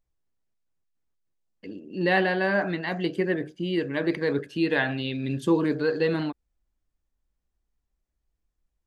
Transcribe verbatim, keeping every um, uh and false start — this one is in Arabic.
لا لا لا، من قبل كده بكتير، من قبل كده بكتير، يعني من صغري دا- دايما